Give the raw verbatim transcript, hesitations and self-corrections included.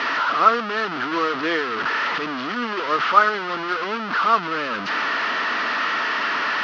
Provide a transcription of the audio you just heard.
Our men who are there, and you are firing on your own comrades.